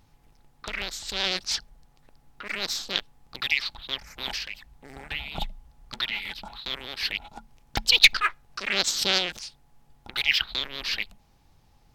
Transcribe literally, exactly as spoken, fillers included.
Красавец. Красавец. Гришка хороший. Ой, Гришка хороший. Птичка. Красавец. Гришка хороший.